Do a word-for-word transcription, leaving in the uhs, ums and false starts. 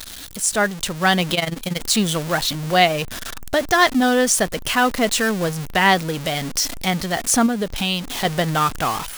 It started to run again in its usual rushing way, but Dot noticed that the cowcatcher was badly bent and that some of the paint had been knocked off.